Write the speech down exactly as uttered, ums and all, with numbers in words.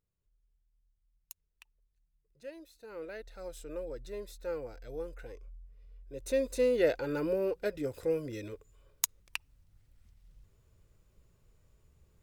Jamestown Lighthouse no wɔ Jamestown a ɛwɔ Nkran. Ne tenten yɛ anammɔn aduɔkron mmienu.